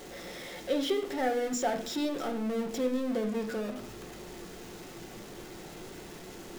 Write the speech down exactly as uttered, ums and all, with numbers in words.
Asian parents are keen on maintaining the vigour.